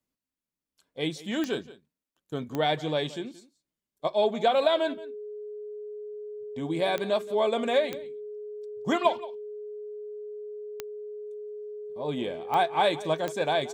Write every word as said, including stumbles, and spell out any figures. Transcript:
Ace Fusion, congratulations. Uh-oh, we got a lemon. Do we have enough for a lemonade? Grimlock. Oh, yeah. I, I, like I said, I